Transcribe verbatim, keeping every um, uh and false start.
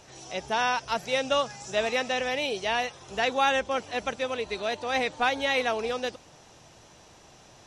está haciendo, deberían de intervenir. Ya da igual el, el partido político, esto es España y la unión de todos.